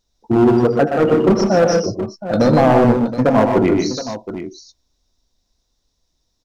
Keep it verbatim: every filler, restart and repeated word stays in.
Usa, faz parte do processo. É normal, não sinta mal por isso.